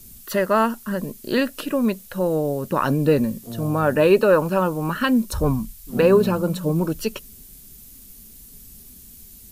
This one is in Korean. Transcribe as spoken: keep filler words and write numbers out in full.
제가 한 일 킬로미터도 안 되는 정말 레이더 영상을 보면 한 점, 매우 작은 점으로 찍히